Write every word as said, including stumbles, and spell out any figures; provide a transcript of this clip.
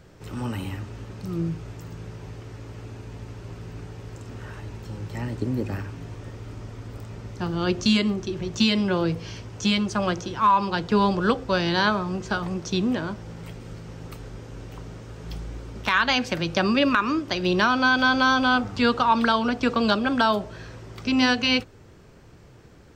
Món này hả? Ừ. Chiên chả là chín người ta. Trời ơi, chiên chị phải chiên rồi, chiên xong rồi chị om cà chua một lúc rồi đó mà không sợ không chín nữa. Cá đây em sẽ phải chấm với mắm, tại vì nó nó nó nó, nó chưa có om lâu, nó chưa có ngấm lắm đâu. Cái cái